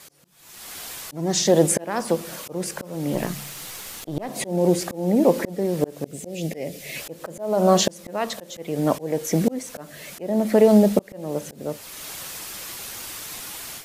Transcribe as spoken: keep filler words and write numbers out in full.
Вона ширить заразу руського міра. І я цьому руському міру кидаю виклик завжди. Як казала наша співачка чарівна Оля Цибульська, Ірина Фаріон не покинула себе.